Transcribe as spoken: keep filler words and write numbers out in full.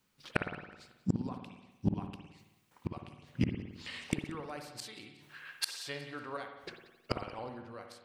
Uh, lucky, lucky, lucky you. If you're a licensee, send your direct, uh, all your directs